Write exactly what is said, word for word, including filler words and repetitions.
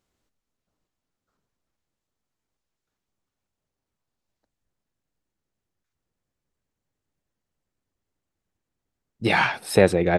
Ja, sehr, sehr geil.